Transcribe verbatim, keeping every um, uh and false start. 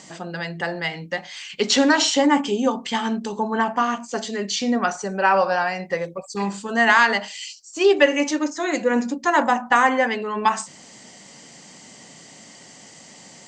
fondamentalmente. E c'è una scena che io ho pianto come una pazza, cioè nel cinema sembrava veramente che fosse un funerale. Sì, perché c'è questo che durante tutta la battaglia vengono mass